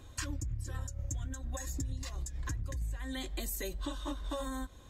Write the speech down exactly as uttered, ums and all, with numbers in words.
Two to wanna wax me up. I go silent and say ha ha ha.